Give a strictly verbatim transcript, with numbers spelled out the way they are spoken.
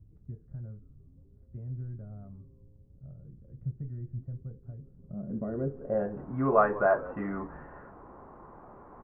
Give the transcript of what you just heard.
just kind of standard um, uh, configuration template type uh, environments and utilize that to